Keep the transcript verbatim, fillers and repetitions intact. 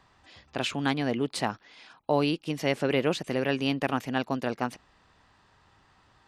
tras un año de lucha. Hoy, quince de febrero, se celebra el Día Internacional contra el Cáncer.